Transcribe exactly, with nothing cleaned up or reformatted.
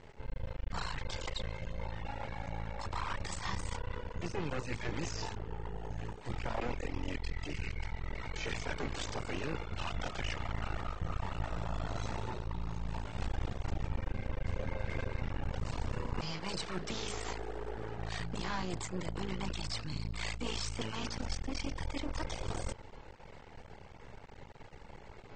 Bahar gelir. O baharda sensin. Bizim vazifemiz hünkârın emniyeti değil, Şehzade Mustafa'yı tahta taşımak. Neye mecbur değilsin? Nihayetinde önüne geçmeye, değiştirmeye çalıştığın şey kaderin ta kendisi.